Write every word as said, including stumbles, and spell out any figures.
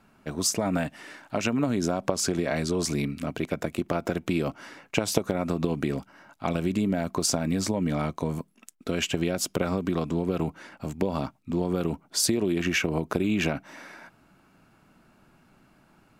uslané a že mnohí zápasili aj so zlým, napríklad taký páter Pio. Častokrát ho dobil, ale vidíme, ako sa nezlomil, ako to ešte viac prehlbilo dôveru v Boha, dôveru v silu Ježišovho kríža.